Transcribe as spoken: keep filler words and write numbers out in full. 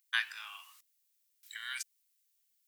I go, Earth,